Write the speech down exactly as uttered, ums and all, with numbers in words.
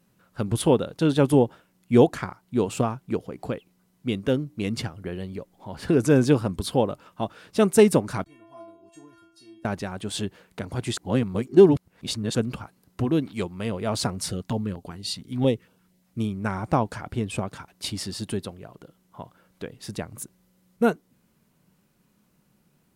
很不错的，这个叫做有卡有刷有回馈，免登免抢人人有、哦、这个真的就很不错了。好，像这种卡片的话呢，我就会很建议大家就是赶快去我有没有例如新的生团，不论有没有要上车都没有关系，因为你拿到卡片刷卡其实是最重要的。好、哦，对，是这样子。那